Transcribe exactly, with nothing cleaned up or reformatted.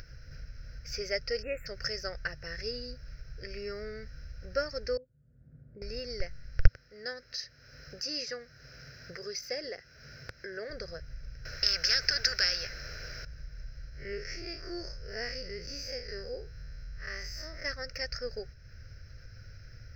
Ces ateliers sont présents à Paris, Lyon, Bordeaux, Lille, Nantes, Dijon, Bruxelles, Londres et bientôt Dubaï. Le prix des cours varie de dix-sept euros à cent quarante-quatre euros.